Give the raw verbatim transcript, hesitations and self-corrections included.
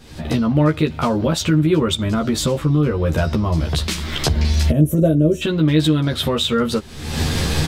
in a market our Western viewers may not be so familiar with at the moment. And for that notion, the Meizu M X four serves as